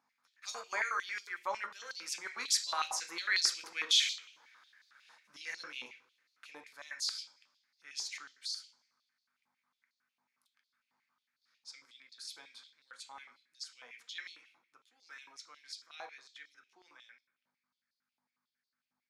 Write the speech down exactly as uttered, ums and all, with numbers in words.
How aware are you of your vulnerabilities, of your weak spots, of the areas with which the enemy can advance his troops? Some of you need to spend more time this way. If Jimmy the Pool Man was going to survive as Jimmy the Pool Man,